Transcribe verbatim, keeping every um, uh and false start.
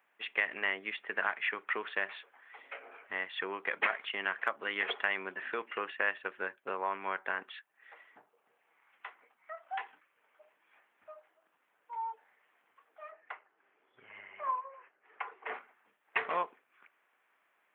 just getting uh, used to the actual process. Uh, so we'll get back to you in a couple of years' time with the full process of the, the lawnmower dance. Yeah. Oh.